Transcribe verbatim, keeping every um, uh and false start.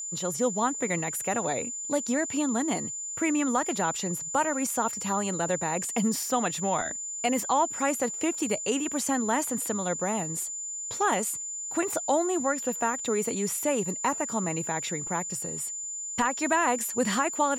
you'll want for your next getaway, like European linen, premium luggage options, buttery soft Italian leather bags, and so much more. And is all priced at fifty to eighty percent less than similar brands. Plus, Quince only works with factories that use safe and ethical manufacturing practices. Pack your bags with high-quality